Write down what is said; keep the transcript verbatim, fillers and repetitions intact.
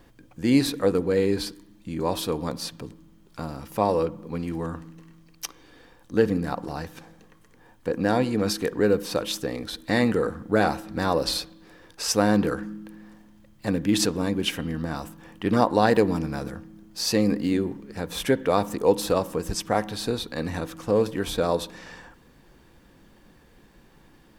These are the ways you also once uh, followed when you were living that life. But now you must get rid of such things: anger, wrath, malice, slander, and abusive language from your mouth. Do not lie to one another, saying that you have stripped off the old self with its practices and have clothed yourselves